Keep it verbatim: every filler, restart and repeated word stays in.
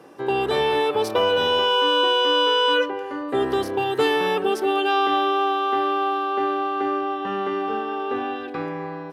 Podemos volar, juntos podemos volar.